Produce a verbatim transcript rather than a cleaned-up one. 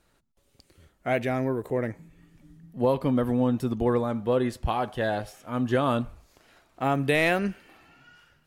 All right, John, we're recording. Welcome, everyone, to the Borderline Buddies podcast. I'm John. I'm Dan.